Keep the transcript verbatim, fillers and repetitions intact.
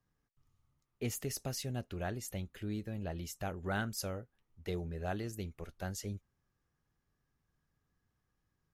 Este espacio natural está incluido en la lista Ramsar de humedales de importancia internacional.